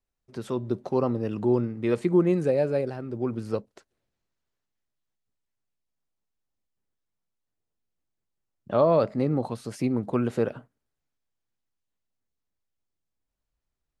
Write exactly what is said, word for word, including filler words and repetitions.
تصد الكوره من الجون، بيبقى في جونين زيها زي الهاند بول بالظبط. اه، اتنين مخصصين من كل فرقه.